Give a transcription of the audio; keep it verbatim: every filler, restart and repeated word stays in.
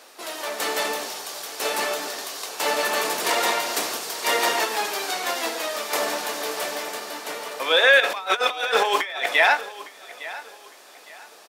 पागल हो गया क्या?